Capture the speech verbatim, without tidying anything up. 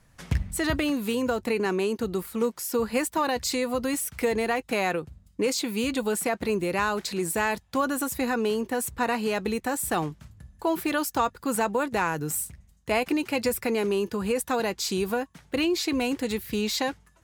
Seja bem-vindo ao treinamento do fluxo restaurativo do Scanner Aitero. Neste vídeo você aprenderá a utilizar todas as ferramentas para a reabilitação. Confira os tópicos abordados: técnica de escaneamento restaurativa, preenchimento de ficha,